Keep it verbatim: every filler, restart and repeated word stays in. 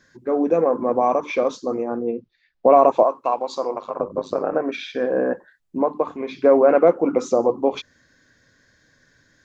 الجو ده ما ما بعرفش اصلا يعني، ولا اعرف اقطع بصل ولا اخرط بصل. انا مش المطبخ مش جوي، انا باكل بس ما بطبخش.